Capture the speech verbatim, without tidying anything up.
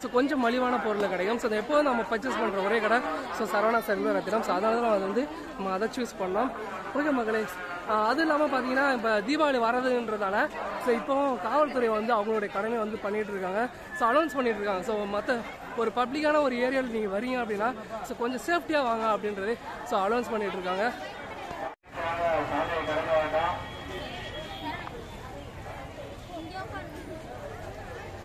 So கொஞ்சம் மலிவான பொருள் கிடைக்கும். ஸோ எப்போதும் நம்ம பர்ச்சேஸ் பண்ணுற ஒரே கடை ஸோ சரவணா செல்வ ரத்தினம். ஸோ அதனால தான் வந்து நம்ம அதை சூஸ் பண்ணோம். ஓகே மக்களே, அதுவும் இல்லாமல் பார்த்தீங்கன்னா இப்போ தீபாவளி வரதுன்றதால ஸோ இப்போ காவல்துறை வந்து அவங்களுடைய கடமையை வந்து பண்ணிகிட்டு இருக்காங்க. ஸோ அனௌன்ஸ் பண்ணிகிட்டு இருக்காங்க. ஸோ மற்ற ஒரு பப்ளிக்கான ஒரு ஏரியாவில் நீங்கள் வரீங்க அப்படின்னா ஸோ கொஞ்சம் சேஃப்டியாக வாங்க அப்படின்றது ஸோ அனௌன்ஸ் பண்ணிகிட்டு இருக்காங்க.